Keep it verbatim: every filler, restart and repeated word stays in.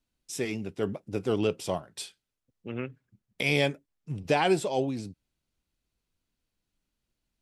saying that their that their lips aren't. Mm-hmm. And that is always